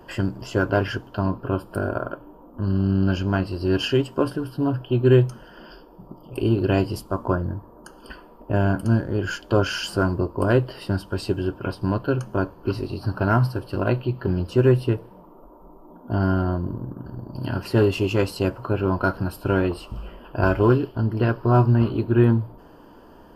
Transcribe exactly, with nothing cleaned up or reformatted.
В общем, все, дальше потом вы просто нажимаете завершить после установки игры и играете спокойно. Ну и что ж, с вами был Квайт. Всем спасибо за просмотр. Подписывайтесь на канал, ставьте лайки, комментируйте. В следующей части я покажу вам, как настроить руль для плавной игры.